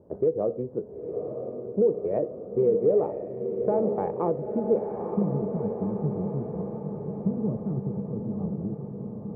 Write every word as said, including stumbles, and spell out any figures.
协调机制，目前解决了三百二十七件。